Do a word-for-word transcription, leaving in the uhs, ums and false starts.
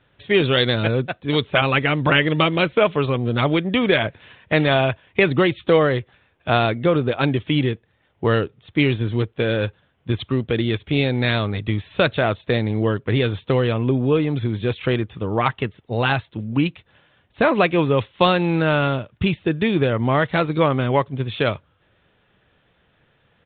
Spears right now. It, it would sound like I'm bragging about myself or something. I wouldn't do that. And uh, he has a great story. Uh, go to the Undefeated, where Spears is with the, this group at E S P N now, and they do such outstanding work. But he has a story on Lou Williams, who was just traded to the Rockets last week. Sounds like it was a fun uh, piece to do there, Mark. How's it going, man? Welcome to the show.